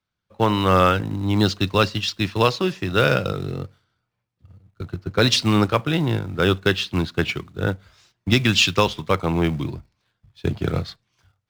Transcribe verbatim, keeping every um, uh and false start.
немецкой классической философии, да, как это, количественное накопление дает качественный скачок. Да. Гегель считал, что так оно и было всякий раз.